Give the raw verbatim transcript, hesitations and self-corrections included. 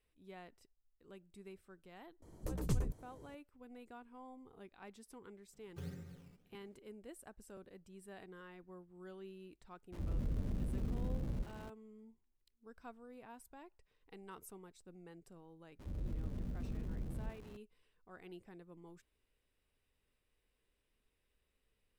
yet like, do they forget what, what it felt like when they got home? Like, I just don't understand. And in this episode, Adizah and I were really talking about the physical um, recovery aspect and not so much the mental, like, you know, depression or anxiety or any kind of emotion.